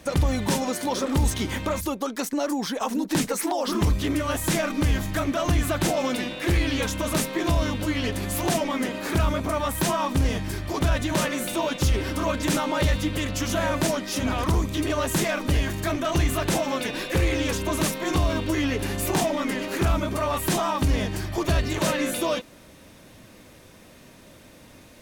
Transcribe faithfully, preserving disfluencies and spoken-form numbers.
Зато и головы сложим русский, простой только снаружи, а внутри-то сложный. Руки милосердные, в кандалы закованы, крылья, что за спиною были сломаны. Храмы православные, куда девались зодчи? Родина моя теперь чужая вотчина. Руки милосердные, в кандалы закованы, крылья, что за спиною были сломаны. Храмы православные, куда девались зодчи?